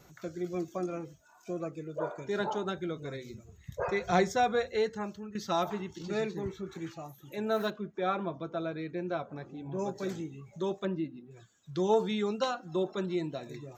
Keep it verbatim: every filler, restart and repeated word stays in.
तकरीबन पंद्रह चौदह किलो दूध तेरह चौदह किलो करेगी। तो भाई साहब ये थान थोड़ी साफ है जी? बिल्कुल सुथरी साफ। इन्हों का कोई प्यार मुहब्बत वाला रेट इनका अपना की? दो पंजी जी। दो पंजी जी। दो भी होंदा, दो पंजी इंदा जी।